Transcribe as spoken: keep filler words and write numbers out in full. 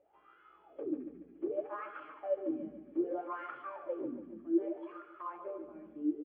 If I have you, will I have a collection for your party?